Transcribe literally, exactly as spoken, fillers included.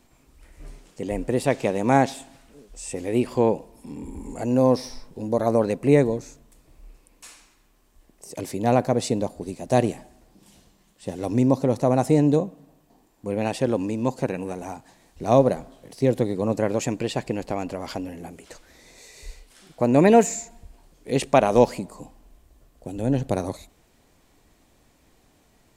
de la empresa que además se le dijo, haznos un borrador de pliegos, al final acabe siendo adjudicataria. O sea, los mismos que lo estaban haciendo vuelven a ser los mismos que reanudan la, la obra. Es cierto que con otras dos empresas que no estaban trabajando en el ámbito. Cuando menos es paradójico, cuando menos es paradójico.